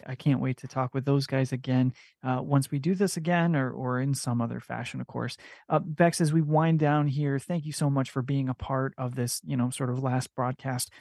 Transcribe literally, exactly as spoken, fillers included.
I can't wait to talk with those guys again uh, once we do this again, or or in some other fashion, of course. Uh, Bex, as we wind down here, thank you so much for being a part of this, you know, sort of last broadcast